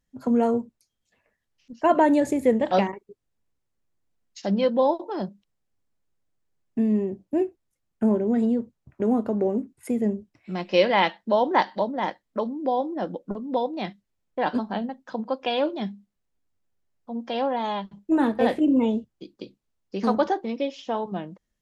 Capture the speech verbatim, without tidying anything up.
Không lâu. Có bao nhiêu season tất Ở, cả? Hình như bốn à. Ừ. Ừ. Ồ đúng rồi, hình như đúng rồi, có bốn season. Mà kiểu là bốn là bốn là đúng bốn là đúng bốn nha. Tức là không phải nó không có kéo nha. Không kéo ra. Nhưng mà Tức cái là phim này chị, chị, chị không ờ, có thích những cái show mà